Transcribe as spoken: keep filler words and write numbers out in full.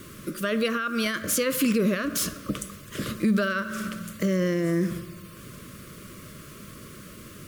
weil wir haben ja sehr viel gehört über äh,